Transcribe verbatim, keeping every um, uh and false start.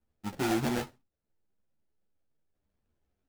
ใช่ไหม